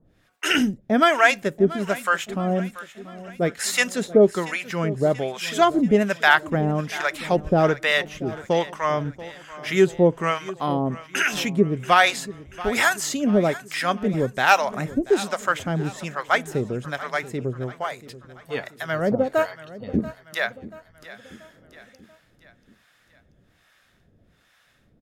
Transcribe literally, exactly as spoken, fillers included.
Am I right that this is the first time, like, since Ahsoka rejoined Rebels, she's often been in the background, she, like, helps out a bit, she is Fulcrum, she is Fulcrum, um, she gives advice, but we haven't seen her, like, jump into a battle, and I think this is the first time we've seen her lightsabers, and that her lightsabers are white. Yeah. Am I right about that? Yeah. Yeah.